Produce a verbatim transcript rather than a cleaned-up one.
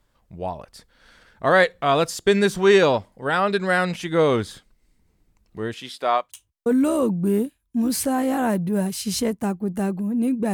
wallet. All right, uh, let's spin this wheel. Round and round she goes. Where she stopped. Olóògbé Musa Yar'Adua ṣiṣẹ́ takuntakun nígbà